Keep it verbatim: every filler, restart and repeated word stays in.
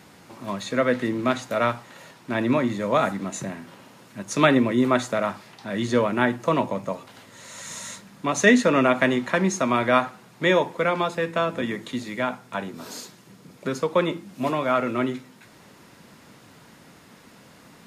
調べてみましたら何も異常はありません。妻にも言いましたら異常はないとのこと。まあ、聖書の中に神様が目をくらませたという記事があります。でそこに物があるのに